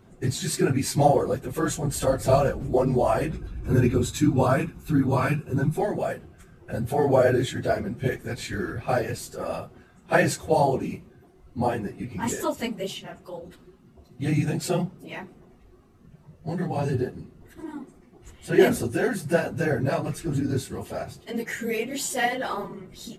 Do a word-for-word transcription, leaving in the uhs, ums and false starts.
it's just going to be smaller. Like the first one starts out at one wide, and then it goes two wide, three wide, and then four wide. And four wide is your diamond pick. That's your highest uh, highest quality mine that you can I get. I still think they should have gold. Yeah, you think so? Yeah. Wonder why they didn't. I don't know. So yeah, and, so there's that there. Now let's go do this real fast. And the creator said um he